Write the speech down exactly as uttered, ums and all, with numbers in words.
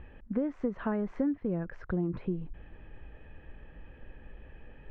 "This is Hyacinthia," exclaimed he.